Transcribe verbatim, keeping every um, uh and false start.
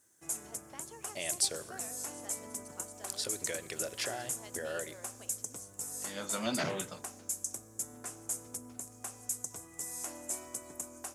and server. So we can go ahead and give that a try. We're already... يا زمان قوي. طب